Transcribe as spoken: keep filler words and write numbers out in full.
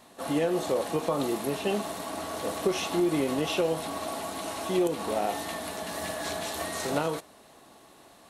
P M, so I'll flip on the ignition, I'll push through the initial field blast. So now